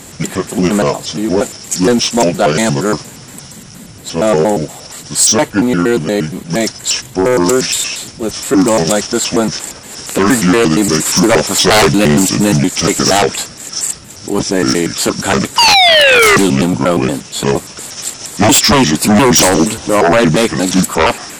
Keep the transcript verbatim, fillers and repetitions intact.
Then small diameter. So the second year they make spurs with fruit on like this one. Third year they make fruit off the side limbs and then you take it out with a, a some kind of aluminum grown in. So these trees are three years old. They're already making a good crop.